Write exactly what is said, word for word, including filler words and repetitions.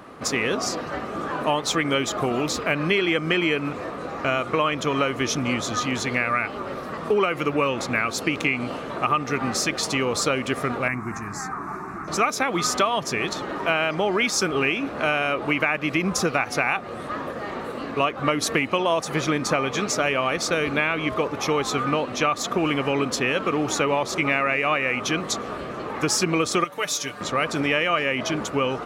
Ears answering those calls, and nearly a million uh, blind or low vision users using our app all over the world now, speaking one hundred sixty or so different languages. So that's how we started. Uh, more recently, uh, we've added into that app, like most people, artificial intelligence, A I. So now you've got the choice of not just calling a volunteer, but also asking our A I agent the similar sort of questions, right? And the A I agent will